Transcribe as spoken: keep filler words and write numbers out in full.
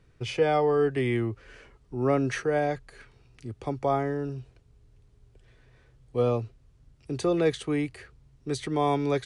the shower? Do you run track? You pump iron? Well, until next week, Mister Mom likes